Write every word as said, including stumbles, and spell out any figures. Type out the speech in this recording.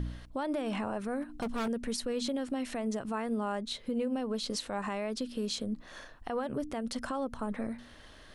One day, however, upon the persuasion of my friends at Vine Lodge, who knew my wishes for a higher education, I went with them to call upon her.